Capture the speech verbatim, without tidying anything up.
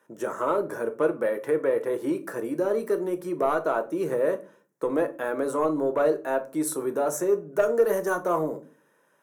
जहां घर पर बैठे बैठे ही खरीदारी करने की बात आती है तो मैं अमेज़न मोबाइल ऐप की सुविधा से दंग रह जाता हूं।